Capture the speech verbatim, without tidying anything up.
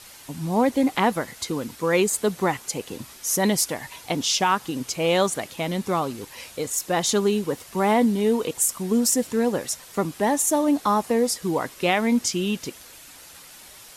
more than ever to embrace the breathtaking, sinister, and shocking tales that can enthrall you, especially with brand new exclusive thrillers from best-selling authors who are guaranteed to